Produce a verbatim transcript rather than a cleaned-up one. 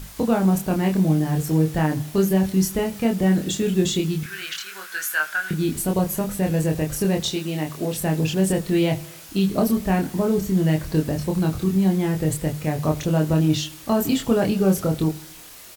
fogalmazta meg Molnár Zoltán. Hozzáfűzte, kedden sürgősségi gyűlést hívott össze a Tanügyi Szabad Szakszervezetek Szövetségének országos vezetője, így azután valószínűleg többet fognak tudni a nyelvtesztekkel kapcsolatban is. Az iskola igazgató